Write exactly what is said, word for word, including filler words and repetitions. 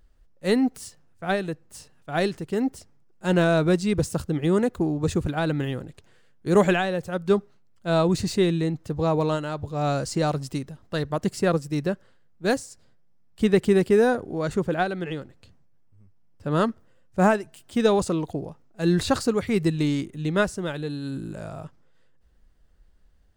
انت في عائله في عائلتك انت انا بجي بستخدم عيونك وبشوف العالم من عيونك. يروح العائله عبده آه وش الشيء اللي انت تبغاه؟ والله انا ابغى سياره جديده. طيب بعطيك سياره جديده بس كذا كذا كذا واشوف العالم من عيونك. تمام. فهذه كذا وصل للقوه. الشخص الوحيد اللي اللي ما سمع لل